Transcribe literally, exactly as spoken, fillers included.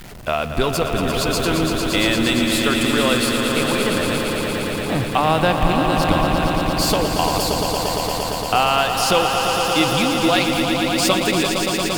uh, builds up in your system, and then you start to realize, hey, wait a minute, uh, that pain is gone. So awesome. Uh, so if you like something that